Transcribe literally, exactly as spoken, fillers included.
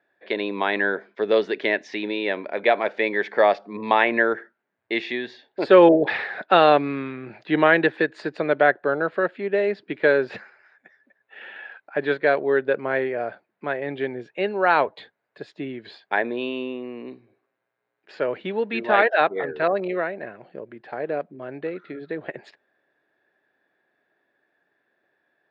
any minor, for those that can't see me, I'm, I've got my fingers crossed, minor issues. So, um, do you mind if it sits on the back burner for a few days? Because I just got word that my uh, my engine is en route to Steve's. I mean, so he will be tied up. I'm telling you right now, he'll be tied up Monday, Tuesday, Wednesday.